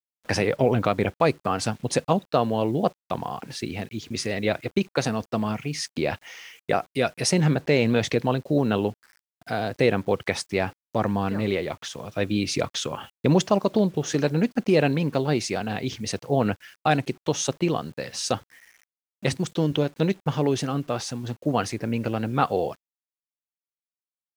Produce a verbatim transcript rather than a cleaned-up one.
se ei ollenkaan pidä paikkaansa, mutta se auttaa mua luottamaan siihen ihmiseen ja, ja pikkasen ottamaan riskiä. Ja, ja, ja senhän mä tein myöskin, että mä olin kuunnellut ää, teidän podcastia varmaan Joo. neljä jaksoa tai viisi jaksoa. Ja musta alkoi tuntua siltä, että no nyt mä tiedän, minkälaisia nämä ihmiset on, ainakin tuossa tilanteessa. Ja sitten musta tuntuu, että no nyt mä haluaisin antaa semmoisen kuvan siitä, minkälainen mä oon.